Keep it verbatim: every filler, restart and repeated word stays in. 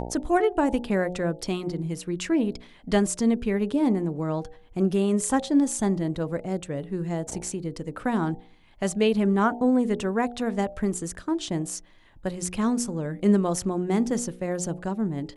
Supported by the character obtained in his retreat, Dunstan appeared again in the world and gained such an ascendant over Edred, who had succeeded to the crown, as made him not only the director of that prince's conscience, but his counselor in the most momentous affairs of government.